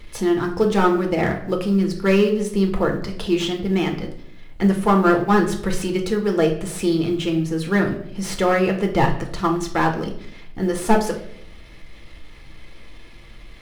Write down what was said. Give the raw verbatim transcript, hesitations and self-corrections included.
Tin and Uncle John were there, looking as grave as the important occasion demanded, and the former at once proceeded to relate the scene in James's room, his story of the death of Thomas Bradley, and the subsequent